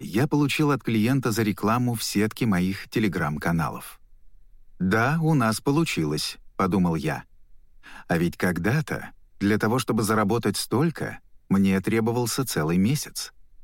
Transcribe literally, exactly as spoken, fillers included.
я получил от клиента за рекламу в сетке моих телеграм-каналов. «Да, у нас получилось», — подумал я. А ведь когда-то, для того, чтобы заработать столько, мне требовался целый месяц.